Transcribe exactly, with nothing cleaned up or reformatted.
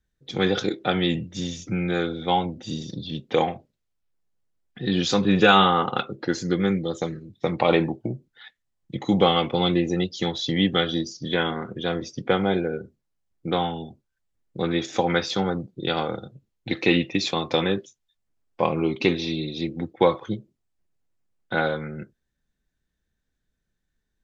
On va dire à mes dix-neuf ans, dix-huit ans. Et je sentais déjà un- que ce domaine, ben, ça me, ça me parlait beaucoup. Du coup, ben, pendant les années qui ont suivi, ben, j'ai, j'ai, un- j'ai investi pas mal euh, dans, dans des formations, on va dire, euh, de qualité sur Internet, par lequel j'ai, j'ai beaucoup appris. Euh,